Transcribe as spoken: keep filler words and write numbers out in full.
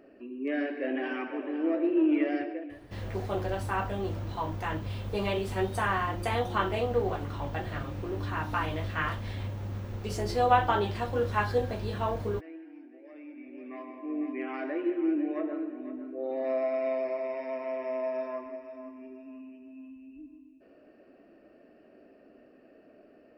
ทุกคนก็จะทราบเรื่องนี้พร้อมกันยังไงดิฉันจะแจ้งความเร่งด่วนของปัญหาของคุณลูกค้าไปนะคะดิฉันเชื่อว่าตอนนี้ถ้าคุณลูกค้าขึ้นไปที่ห้องคุณลูก